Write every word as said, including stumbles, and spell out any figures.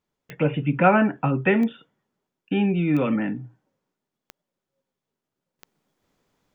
Es classificaven al temps individualment.